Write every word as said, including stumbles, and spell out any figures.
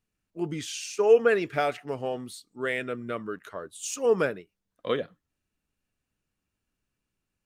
will be so many Patrick Mahomes random numbered cards. So many. Oh, yeah.